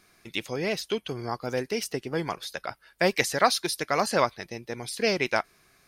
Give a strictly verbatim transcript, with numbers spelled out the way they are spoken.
Kliendi fuajees tutvume aga veel teistegi võimalustega. Väikeste raskustega lasevad need end demonstreerida